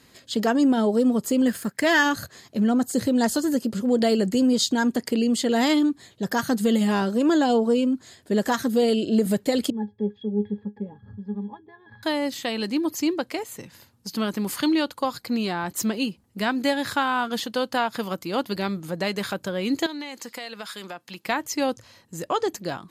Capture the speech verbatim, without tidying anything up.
שגם אם ההורים רוצים לפקח, הם לא מצליחים לעשות את זה, כי פשוט עוד הילדים ישנם את הכלים שלהם, לקחת ולהערים על ההורים, ולקחת ולבטל כמעט את האפשרות לפקח. זו גם עוד דרך שהילדים מוציאים בכסף. זאת אומרת, הם הופכים להיות כוח קנייה עצמאי, גם דרך הרשתות החברתיות, וגם ודאי דרך אתרי אינטרנט כאלה ואחרים, ואפליקציות, זה עוד אתגר.